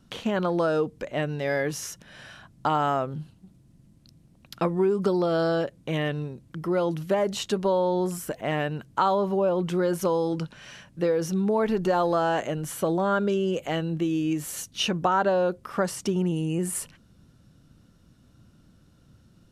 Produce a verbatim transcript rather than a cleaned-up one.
cantaloupe and there's um, arugula and grilled vegetables and olive oil drizzled. There's mortadella and salami and these ciabatta crostinis.